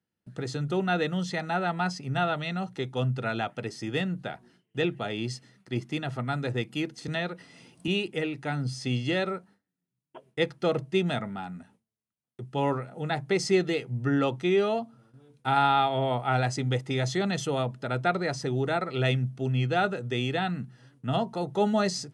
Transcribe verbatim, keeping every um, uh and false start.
presentó una denuncia nada más y nada menos que contra la presidenta del país, Cristina Fernández de Kirchner, y el canciller Héctor Timerman, por una especie de bloqueo a, a las investigaciones o a tratar de asegurar la impunidad de Irán, ¿no? ¿Cómo es,